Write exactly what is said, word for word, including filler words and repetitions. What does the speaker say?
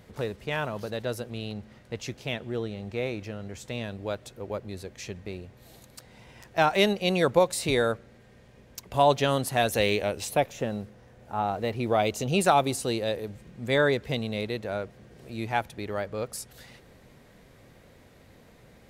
play the piano, but that doesn't mean that you can't really engage and understand what, uh, what music should be. Uh, in, in your books here, Paul Jones has a, a section uh, that he writes, and he's obviously uh, very opinionated. Uh, you have to be to write books.